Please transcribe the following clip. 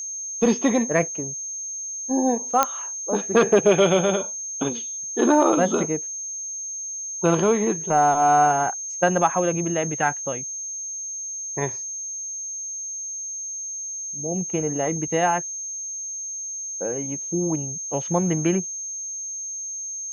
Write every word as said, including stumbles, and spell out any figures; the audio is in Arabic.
تريستجن. ركز. صح بس كده. ايه ده بس ده كده. ده غبي جدا. فاستنى بقى احاول اجيب اللعيب بتاعك. طيب ماشي. ممكن اللعيب بتاعك آه، يكون عثمان ديمبélé.